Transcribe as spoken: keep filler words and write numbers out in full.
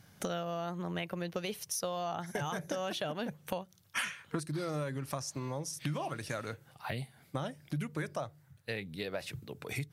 og når vi kom ut på vift, så ja, da kjører vi på. Husker du gullfesten, Hans? Du var vel ikke her, du? Nei. Nei? Du dro på hytta? Jeg vet ikke om du dro på hytta.